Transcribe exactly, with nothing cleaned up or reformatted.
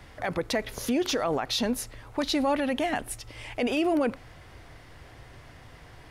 and protect future elections, which he voted against. And even when